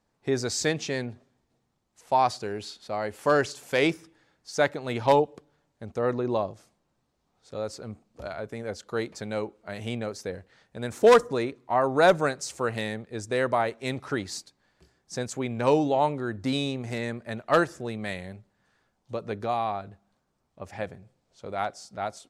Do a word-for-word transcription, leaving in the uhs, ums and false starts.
His ascension fosters, sorry, first faith, secondly hope, and thirdly love. So that's, I think that's great to note. He notes there. And then fourthly, our reverence for Him is thereby increased, since we no longer deem Him an earthly man, but the God of heaven. So that's that's